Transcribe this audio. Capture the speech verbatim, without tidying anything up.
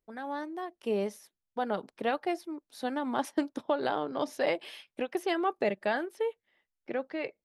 Una banda que es, bueno, creo que es, suena más en todo lado, no sé, creo que se llama Percance, creo que